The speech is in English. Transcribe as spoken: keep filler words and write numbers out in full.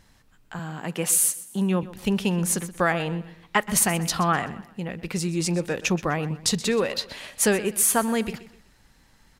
uh, I guess, in your thinking sort of brain at the same time, you know, because you're using a virtual brain to do it. So it's suddenly... Be-